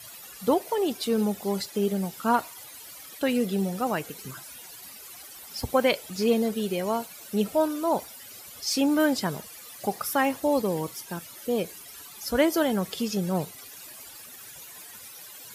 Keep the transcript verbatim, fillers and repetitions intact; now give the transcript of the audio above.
どこに注目をしているのかという疑問が湧いてきます。そこで ジーエヌビー では日本の新聞社の国際報道を使ってそれぞれの記事の